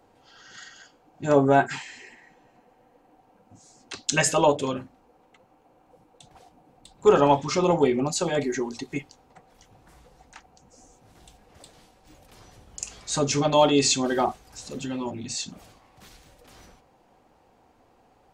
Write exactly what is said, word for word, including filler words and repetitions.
E vabbè. L'esta l'otto ora. Quello era ma pushato la wave, non sapeva che io c'avevo il T P. Sto giocando malissimo, raga. Sto giocando malissimo.